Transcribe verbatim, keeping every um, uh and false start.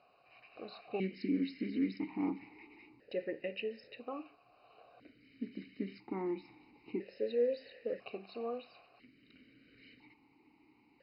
Those cool your scissors that have different edges to them. Like the Fiskars. Scissors for Kidsmores.